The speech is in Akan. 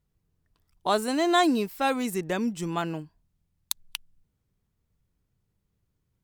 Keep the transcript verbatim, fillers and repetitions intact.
ɔdze ne n'anyimfa ridzi dɛm dwuma no.